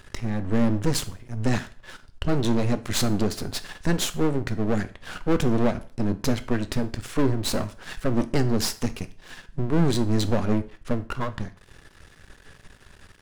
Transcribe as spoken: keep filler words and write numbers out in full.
Tad ran this way and that, plunging ahead for some distance, then swerving to the right or to the left in a desperate attempt to free himself from the endless thicket, bruising his body from contact